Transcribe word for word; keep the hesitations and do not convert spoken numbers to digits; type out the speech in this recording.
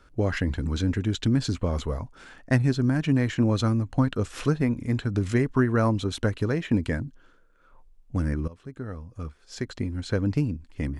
Washington was introduced to Missus Boswell, and his imagination was on the point of flitting into the vapory realms of speculation again, when a lovely girl of sixteen or seventeen came in.